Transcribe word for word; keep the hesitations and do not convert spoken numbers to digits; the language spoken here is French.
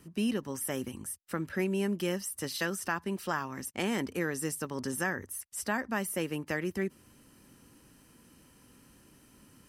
Beatable savings, from premium gifts to show-stopping flowers and irresistible desserts. Start by saving thirty-three